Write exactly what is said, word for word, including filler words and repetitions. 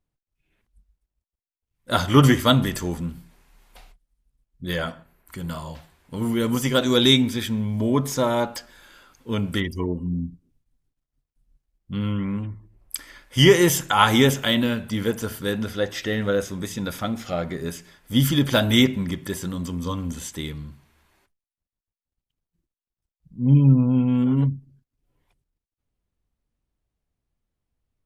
Ach, Ludwig van Beethoven. Ja, genau. Und da muss ich gerade überlegen zwischen Mozart und Beethoven. Hm. Hier ist, ah, hier ist eine, die wird, sie- werden Sie vielleicht stellen, weil das so ein bisschen eine Fangfrage ist. Wie viele Planeten gibt es in unserem Sonnensystem? Hm.